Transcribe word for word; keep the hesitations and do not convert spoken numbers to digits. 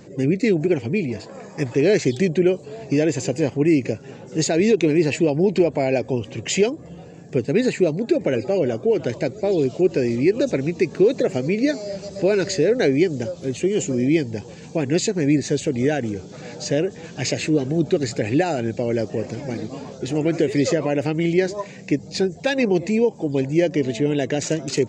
Memir tiene que cumplir con las familias, entregar ese título y darle esa certeza jurídica. He sabido que Memir es ayuda mutua para la construcción, pero también es ayuda mutua para el pago de la cuota. Este pago de cuota de vivienda permite que otra familia puedan acceder a una vivienda, el sueño de su vivienda. Bueno, eso es Memir, ser solidario, ser esa ayuda mutua que se traslada en el pago de la cuota. Bueno, es un momento de felicidad para las familias que son tan emotivos como el día que recibieron la casa y se